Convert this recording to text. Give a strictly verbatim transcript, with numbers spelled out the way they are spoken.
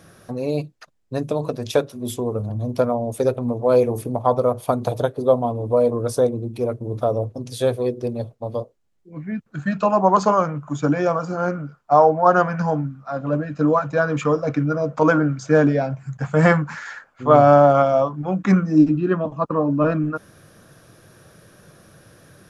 يعني ايه؟ ان انت ممكن تتشتت بسهوله. يعني انت لو في ايدك الموبايل وفي محاضره، فانت هتركز بقى مع الموبايل والرسائل اللي بتجيلك والبتاع ده. انت شايف ايه الدنيا في الموضوع؟ وفي في طلبه مثلا كسليه مثلا، او انا منهم اغلبيه الوقت، يعني مش هقول لك ان انا الطالب المثالي يعني انت فاهم. مم. فممكن يجي لي محاضره اونلاين